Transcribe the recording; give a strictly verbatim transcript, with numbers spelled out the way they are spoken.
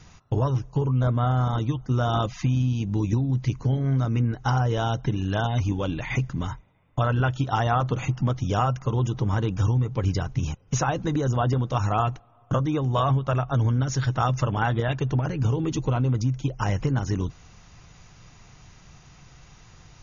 وَاذْكُرْنَ مَا يُتْلَى فِي بُيُوتِكُنَّ مِنْ آيَاتِ اللَّهِ وَالْحِكْمَةِ, और अल्लाह की आयात और हिकमत याद करो जो तुम्हारे घरों में पढ़ी जाती है। इस आयत में भी अज़वाज मुतहरात रज़ियल्लाहु तआला अन्हुन्ना से खिताब फरमाया गया कि तुम्हारे घरों में जो कुरान मजीद की आयतें नाजिल होती